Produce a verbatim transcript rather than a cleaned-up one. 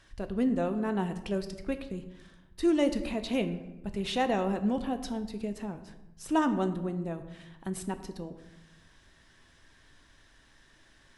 That window Nana had closed it quickly, too late to catch him, but his shadow had not had time to get out. Slam went the window and snapped it all.